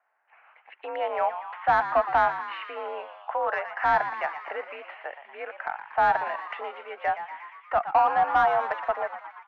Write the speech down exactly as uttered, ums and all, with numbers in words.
W imieniu psa, kota, świni, kury, karpia, rybisy, wilka, sarny czy niedźwiedzia, to one mają być podmiotowe.